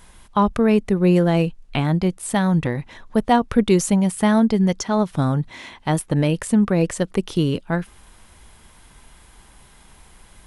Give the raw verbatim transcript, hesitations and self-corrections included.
Operate the relay and its sounder without producing a sound in the telephone, as the makes and breaks of the key are